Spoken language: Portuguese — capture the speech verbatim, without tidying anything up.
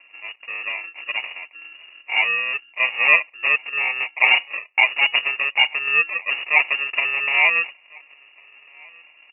Aí, aham, deito no, no quarto, as gatas vêm deitar comigo, os quartos entram no nome.